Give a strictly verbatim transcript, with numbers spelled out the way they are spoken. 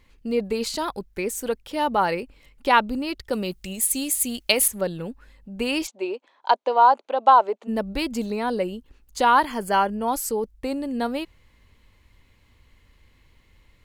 ਨਿਰਦੇਸ਼ਾਂ ਉੱਤੇ ਸੁਰੱਖਿਆ ਬਾਰੇ ਕੈਬਨਿਟ ਕਮੇਟੀ ਸੀ ਸੀ ਐੱਸ ਵੱਲੋਂ ਦੇਸ਼ ਦੇ ਅੱਤਵਾਦ ਪ੍ਰਭਾਵਿਤ ਨੱਬੇ ਜ਼ਿਲ੍ਹਿਆਂ ਲਈ ਚਾਰ ਹਜ਼ਾਰ ਨੌ ਸੌ ਤਿੰਨ ਨਵੇਂ